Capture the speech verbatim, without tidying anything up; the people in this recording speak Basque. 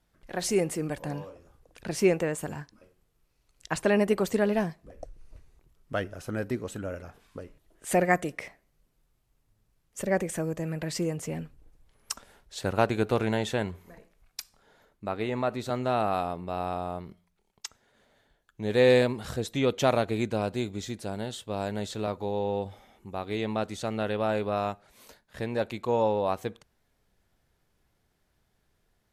Residentzien bertan. Residente bezala. Astelenetik ostiralera? Bai, astelenetik ostiralera, bai. Zergatik? Zergatik zaudete hemen residentzian? Zergatik etorri nahi zen? Bai. Ba, gehien bat izan da, ba, nire gestio txarrak egitagatik bizitzan, ez? Ba, naizelako, ba, gehien bat izan da ere bai, ba, jendeakiko azept